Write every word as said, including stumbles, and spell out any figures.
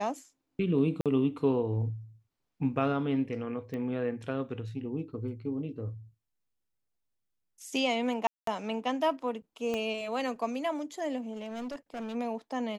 ¿Estás? Sí, lo ubico, lo ubico vagamente, no, no estoy muy adentrado, pero sí lo ubico, qué, qué bonito. Sí, a mí me encanta, me encanta porque, bueno, combina mucho de los elementos que a mí me gustan en,